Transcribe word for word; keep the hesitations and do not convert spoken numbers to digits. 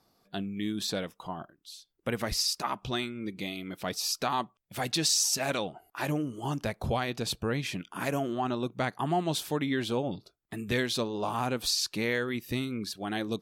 a new set of cards. But if I stop playing the game, if I stop, if I just settle, I don't want that quiet desperation. I don't want to look back. I'm almost forty years old. And there's a lot of scary things when I look